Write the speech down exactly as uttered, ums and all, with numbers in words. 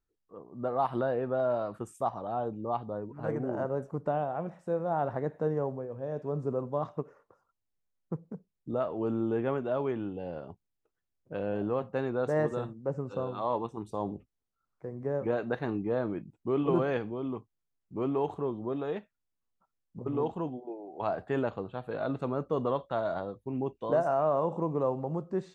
ده راح لها ايه بقى في الصحراء قاعد لوحده هيم- يا راجل انا هيموت. كنت عامل حسابي بقى على حاجات تانية ومايوهات وانزل البحر. لا واللي جامد قوي ال- آه، اللي هو التاني ده اسمه ده. باسم باسم اه سمرة. آه، باسم سمر. كان جامد. جا- ده كان جامد، بيقول له خد. ايه، بيقول له بيقول له اخرج، بيقول له ايه، بيقول له اخرج وهقتلك ولا مش عارف ايه، قال له طب ما انت ضربت هتكون مت لا، اصلا. اه اخرج لو ما متش